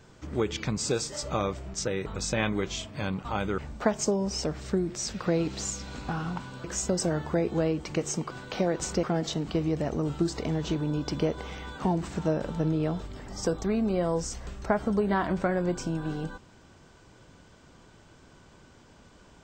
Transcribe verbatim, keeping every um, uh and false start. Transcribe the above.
which consists of, say, a sandwich and either pretzels or fruits, grapes. Uh, those are a great way to get some carrot stick crunch and give you that little boost of energy we need to get home for the, the meal. So three meals, preferably not in front of a T V.